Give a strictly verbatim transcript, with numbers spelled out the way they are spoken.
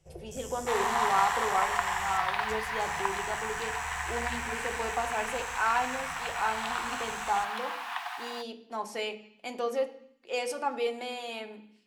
Difícil cuando uno va a probar en una universidad pública porque uno incluso puede pasarse años y años intentando y no sé, entonces eso también me,